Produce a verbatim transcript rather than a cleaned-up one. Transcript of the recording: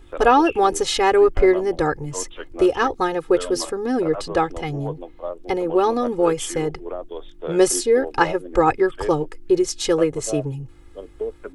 But all at once a shadow appeared in the darkness, the outline of which was familiar to D'Artagnan, and a well-known voice said, "Monsieur, I have brought your cloak. It is chilly this evening."